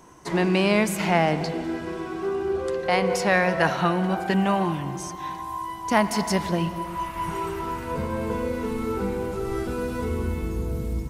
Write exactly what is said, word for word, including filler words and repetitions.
Mimir's Head. Enter the home of the Norns. Tentatively.